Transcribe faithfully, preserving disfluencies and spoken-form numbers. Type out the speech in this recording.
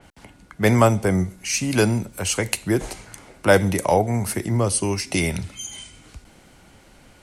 Wenn man beim Schielen erschreckt wird, bleiben die Augen für immer so stehen.